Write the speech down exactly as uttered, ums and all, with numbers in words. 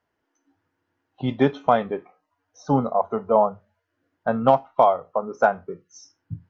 He did find it, soon after dawn, and not far from the sand-pits.